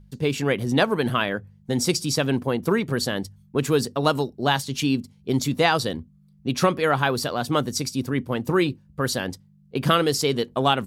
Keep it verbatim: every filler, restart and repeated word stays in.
participation rate has never been higher than sixty-seven point three percent, which was a level last achieved in two thousand. The Trump-era high was set last month at sixty-three point three percent. Economists say that a lot of